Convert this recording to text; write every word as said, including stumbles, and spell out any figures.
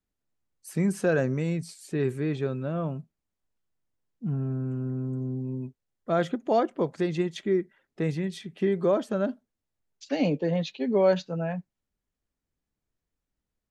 Sinceramente, cerveja ou não, hum, acho que pode, pô, porque tem gente que tem gente que gosta, né? Sim, tem gente que gosta, né?